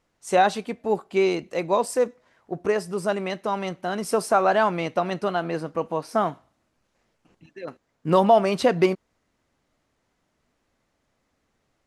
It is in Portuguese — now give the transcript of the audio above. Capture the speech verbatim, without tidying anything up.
Você acha que porque é igual você, o preço dos alimentos estão aumentando e seu salário aumenta, aumentou na mesma proporção? Entendeu? Normalmente é bem.